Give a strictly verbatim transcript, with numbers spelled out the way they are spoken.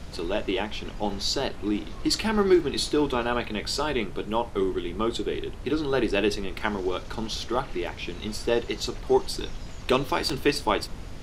to let the action on set lead. His camera movement is still dynamic and exciting, but not overly motivated. He doesn't let his editing and camera work construct the action, instead it supports it. Gunfights and fistfights